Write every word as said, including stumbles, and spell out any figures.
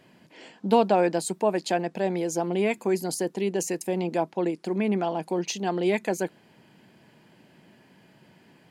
Dodao je da su povećane premije za mlijeko, iznose trideset pfeniga po litru. Minimalna količina mlijeka za